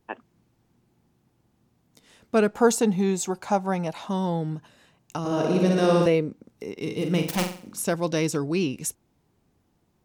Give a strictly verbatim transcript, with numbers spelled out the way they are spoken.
But a person who's recovering at home, uh, even though they it, it may take several days or weeks,